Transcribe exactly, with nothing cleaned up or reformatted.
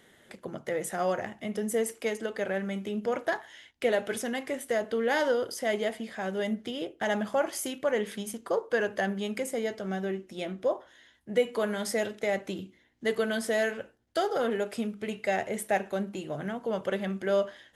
que como te ves ahora. Entonces, ¿qué es lo que realmente importa? Que la persona que esté a tu lado se haya fijado en ti, a lo mejor sí por el físico, pero también que se haya tomado el tiempo de conocerte a ti, de conocer todo lo que implica estar contigo, ¿no? Como por ejemplo,